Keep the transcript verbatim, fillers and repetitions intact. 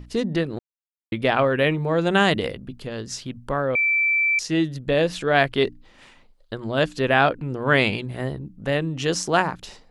Sid didn't like Goward any more than I did because he'd borrowed Sid's best racket and left it out in the rain and then just laughed.